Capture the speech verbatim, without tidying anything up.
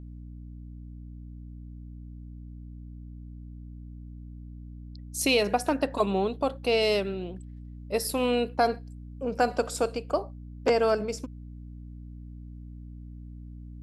Sí, es bastante común porque mm, es un, tan- un tanto exótico, pero al mismo